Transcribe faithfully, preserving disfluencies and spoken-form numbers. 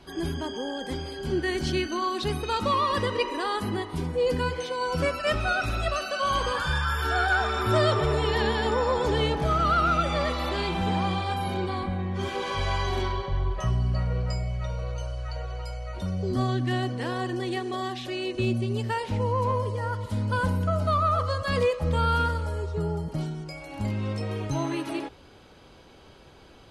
Свобода, да чего же свобода прекрасна, и как желтый цветок с небосвода солнце мне улыбается ясно. Благодарная Маше, ведь не хожу я, а словно летаю.